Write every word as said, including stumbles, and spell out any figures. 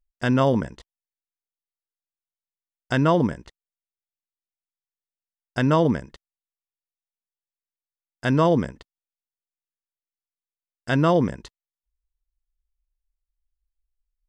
annulment, annulment, annulment, annulment, annulment.